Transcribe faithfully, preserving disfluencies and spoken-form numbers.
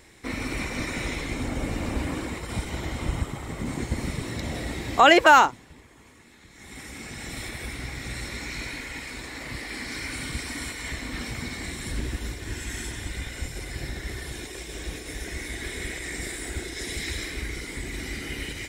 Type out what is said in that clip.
Oliver!